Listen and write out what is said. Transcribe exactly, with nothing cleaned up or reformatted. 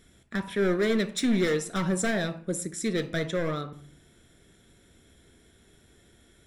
After a reign of two years, Ahaziah was succeeded by Joram.